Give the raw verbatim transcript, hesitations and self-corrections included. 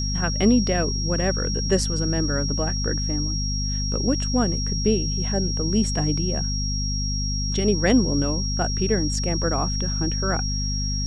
have any doubt whatever that this was a member of the Blackbird family, but which one it could be he hadn't the least idea. Jenny Wren will know, thought Peter, and scampered off to hunt her up.